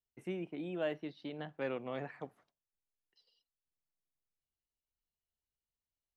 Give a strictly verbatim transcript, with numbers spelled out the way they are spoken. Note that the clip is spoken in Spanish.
Sí, dije, iba a decir China, pero no era Japón.